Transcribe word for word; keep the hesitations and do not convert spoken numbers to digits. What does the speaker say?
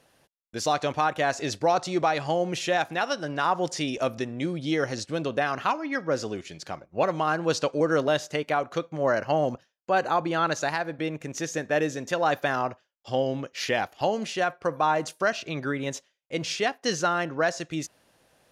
This Locked On Podcast is brought to you by Home Chef. Now that the novelty of the new year has dwindled down, how are your resolutions coming? One of mine was to order less takeout, cook more at home. But I'll be honest, I haven't been consistent. That is until I found Home Chef. Home Chef provides fresh ingredients and chef-designed recipes